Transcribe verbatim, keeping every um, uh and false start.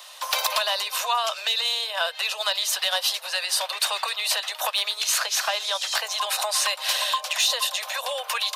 Voilà les voix mêlées des journalistes des R F I que vous avez sans doute reconnues, celle du Premier ministre israélien, du président français, du chef du bureau politique.